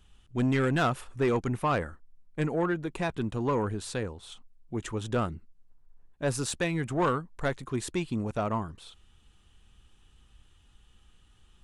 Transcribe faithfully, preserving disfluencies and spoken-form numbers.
When near enough, they opened fire, and ordered the captain to lower his sails, which was done, as the Spaniards were, practically speaking, without arms.